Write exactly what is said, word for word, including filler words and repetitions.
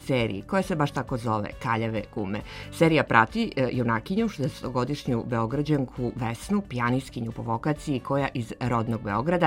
seriji, koja se baš tako zove Kaljave gume. Serija prati e, junakinju, šezdesetogodišnju Beograđanku Vesnu, pijanistkinju po vokaciji, koja iz rodnog Beograda